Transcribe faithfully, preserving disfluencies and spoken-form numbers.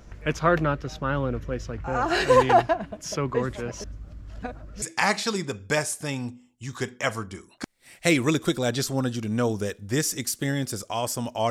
It's hard not to smile in a place like this. I mean, it's so gorgeous. It's actually the best thing you could ever do. Hey, really quickly, I just wanted you to know that this experience is awesome.